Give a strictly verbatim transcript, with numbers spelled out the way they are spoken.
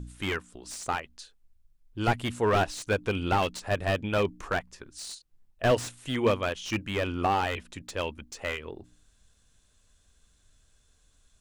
fearful sight. Lucky for us that the louts had had no practice, else few of us should be alive to tell the tale.